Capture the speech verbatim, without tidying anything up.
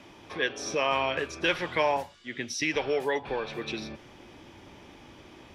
It's uh, it's difficult. You can see the whole road course, which is